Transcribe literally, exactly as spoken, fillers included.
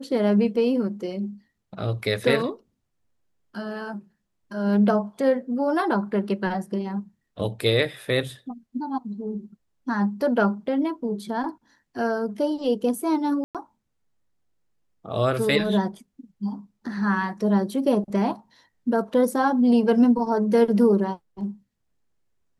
शराबी पे ही होते हैं। ओके तो फिर। अ, अ, डॉक्टर वो ना डॉक्टर के पास गया। ओके फिर। हाँ, तो डॉक्टर ने पूछा, "अ, कहीं ये कैसे आना हुआ?" और तो फिर। राजू हाँ, तो राजू कहता है, "डॉक्टर साहब, लीवर में बहुत दर्द हो रहा है।"